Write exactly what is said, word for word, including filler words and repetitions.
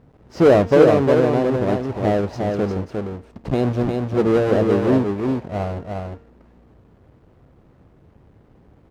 So yeah, vote on whether or not you'd like to have some sort of, sort of tangent, tangent video every week. Uh, uh,